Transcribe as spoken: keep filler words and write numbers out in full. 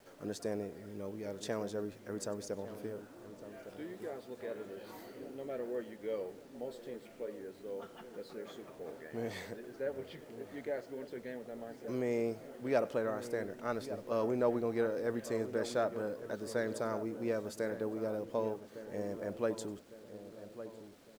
understanding, you know, we got a challenge every every time we step on the field. Do you guys look at it as, no matter where you go, most teams play you as though that's their Super Bowl game? Man. Is that what you you guys go into a game with that mindset? I mean, we got to play to our standard, honestly. Uh, we know we're going to get every team's best shot, but at the same time, we, we have a standard that we got to uphold and, and play to.